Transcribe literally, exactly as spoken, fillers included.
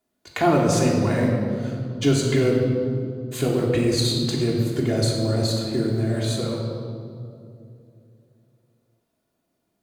Kinda the same way, just good filler piece to give the guys some rest here and there, so